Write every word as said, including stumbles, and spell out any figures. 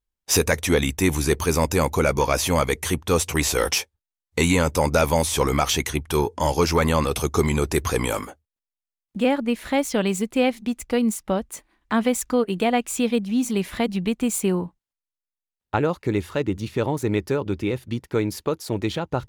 Cette actualité vous est présentée en collaboration avec Cryptost Research. Ayez un temps d'avance sur le marché crypto en rejoignant notre communauté premium. Guerre des frais sur les E T F Bitcoin Spot, Invesco et Galaxy réduisent les frais du B T C O. Alors que les frais des différents émetteurs d'E T F Bitcoin Spot sont déjà particulièrement